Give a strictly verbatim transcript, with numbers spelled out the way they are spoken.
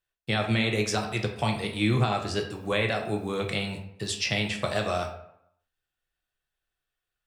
You know, I've made exactly the point that you have, is that the way that we're working has changed forever.